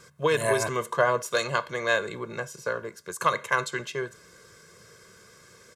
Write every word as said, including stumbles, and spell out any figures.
weird yeah. wisdom of crowds thing happening there that you wouldn't necessarily expect. It's kind of counterintuitive.